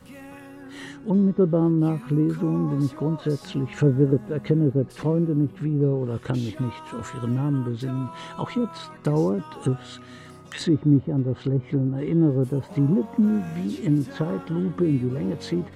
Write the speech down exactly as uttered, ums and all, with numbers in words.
Unmittelbar nach Lesung bin ich grundsätzlich verwirrt, erkenne selbst Freunde nicht wieder oder kann mich nicht auf ihren Namen besinnen. Auch jetzt dauert es, bis ich mich an das Lächeln erinnere, das die Lippen wie in Zeitlupe in die Länge zieht.